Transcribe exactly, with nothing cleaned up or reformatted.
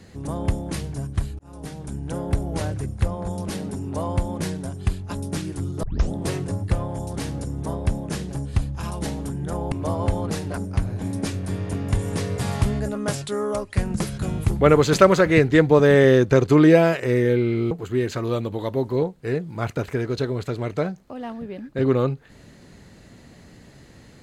Bueno, pues estamos aquí en tiempo de tertulia. El, pues voy a ir saludando poco a poco. ¿eh? Marta Azquedecocha, ¿cómo estás, Marta? Hola, muy bien. Egunon.